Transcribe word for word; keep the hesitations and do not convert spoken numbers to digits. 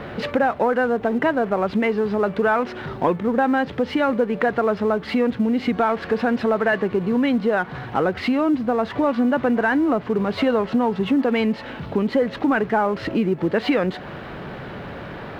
Vespre, hora de tancada de les meses electorals o el programa especial dedicat a les eleccions municipals que s'han celebrat aquest diumenge. Eleccions de les quals en dependran la formació dels nous ajuntaments, consells comarcals i diputacions.